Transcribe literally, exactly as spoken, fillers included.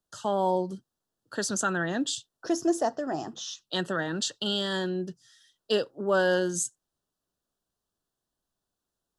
called Christmas on the Ranch. Christmas at the Ranch. At the Ranch. And it was